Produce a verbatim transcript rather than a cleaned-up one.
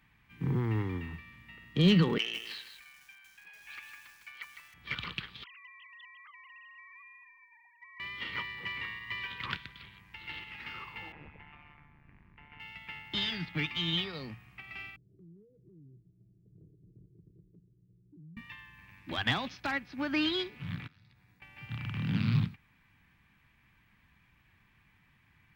Hmm. Egoist. E's for eel. What else starts with E?